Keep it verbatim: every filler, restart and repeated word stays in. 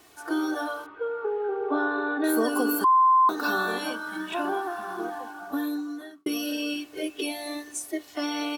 vocal dot com. When the beat begins to fade.